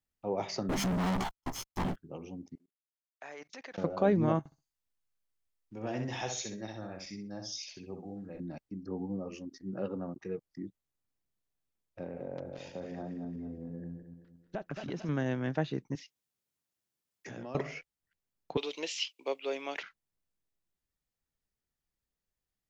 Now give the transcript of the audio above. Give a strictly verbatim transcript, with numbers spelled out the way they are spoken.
او احسن مشجع في الارجنتين. هيتذكر في القايمة. بما اني حاسس ان احنا ناسيين ناس في الهجوم، لان اكيد هجوم الارجنتين اغنى من كده بكتير. آه يعني لا في اسم ما ينفعش يتنسي. ايمار، قدوة ميسي، بابلو ايمار.